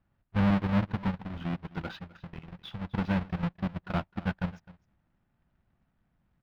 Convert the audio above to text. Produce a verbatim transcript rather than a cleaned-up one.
Nell'argomento conclusivo della Sena Fedele sono presenti motivi tratti da tale stanzette.